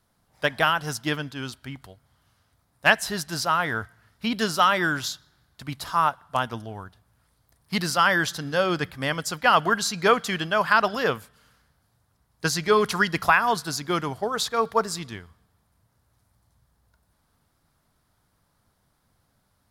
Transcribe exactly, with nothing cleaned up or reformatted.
that God has given to his people. That's his desire. He desires to be taught by the Lord. He desires to know the commandments of God. Where does he go to to know how to live? Does he go to read the clouds? Does he go to a horoscope? What does he do?